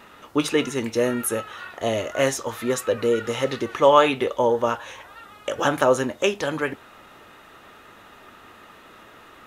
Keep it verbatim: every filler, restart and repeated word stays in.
which, ladies and gents, uh, as of yesterday, they had deployed over one thousand eight hundred